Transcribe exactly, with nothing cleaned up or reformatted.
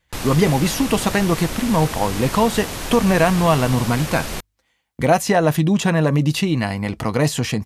Lo abbiamo vissuto sapendo che prima o poi le cose torneranno alla normalità. Grazie alla fiducia nella medicina e nel progresso scientifico,